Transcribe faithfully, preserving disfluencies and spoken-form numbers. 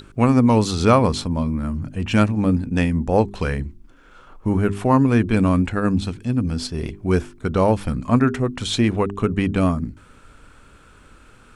One of the most zealous among them, a gentleman named Bulkeley, who had formerly been on terms of intimacy with Godolphin, undertook to see what could be done.